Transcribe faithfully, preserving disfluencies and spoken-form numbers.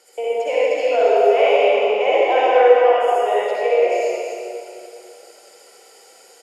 Intentivo name and other consonant case.